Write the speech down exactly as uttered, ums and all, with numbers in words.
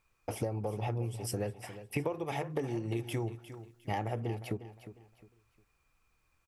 افلام برضه، بحب المسلسلات. في برضه بحب اليوتيوب، يعني بحب اليوتيوب.